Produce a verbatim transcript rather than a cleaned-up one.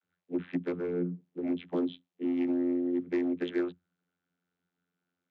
necessita de, de muitos pontos e, e daí muitas vezes